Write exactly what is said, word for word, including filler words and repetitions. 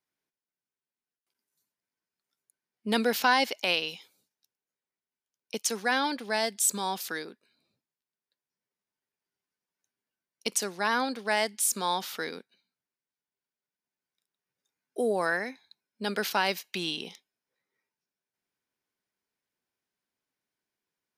Number five A. It's a round red small fruit. It's a round red small fruit. Or number five B.